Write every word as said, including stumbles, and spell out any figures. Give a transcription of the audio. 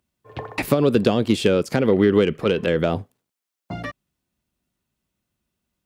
Have fun with the donkey show. It's kind of a weird way to put it there, Val.